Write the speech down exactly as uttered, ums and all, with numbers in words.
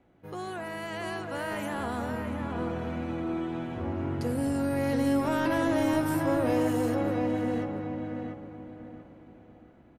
Forever young. Do you really wanna live forever?